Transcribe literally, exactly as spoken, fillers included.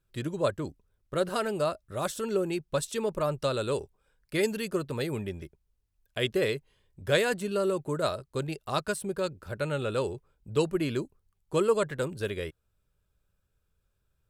తిరుగుబాటు ప్రధానంగా రాష్ట్రంలోని పశ్చిమ ప్రాంతాలలో కేంద్రీకృతమై ఉండింది, అయితే గయా జిల్లాలో కూడా కొన్ని ఆకస్మిక ఘటనలలో దోపిడీలు, కొల్లగొట్టటం జరిగాయి.